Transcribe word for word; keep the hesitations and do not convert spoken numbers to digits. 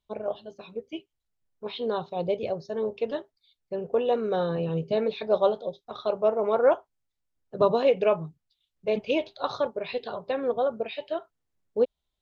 مرة واحدة صاحبتي واحنا في اعدادي او ثانوي كده، كان كل ما يعني تعمل حاجة غلط او تتأخر بره مرة باباها يضربها. بقت هي تتأخر براحتها او تعمل غلط براحتها،